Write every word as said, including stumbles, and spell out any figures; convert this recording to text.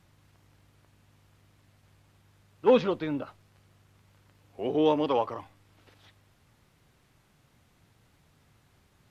どうしろって言うんだ。方法はまだわからん。